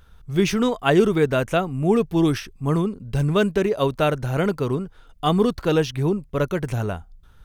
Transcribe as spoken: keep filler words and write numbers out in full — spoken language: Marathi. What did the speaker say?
विष्णू आयुर्वेदाचा मूळ पुरुष म्हणून धन्वन्तरी अवतार धारण करून अमृत कलश घेऊन प्रकट झाला.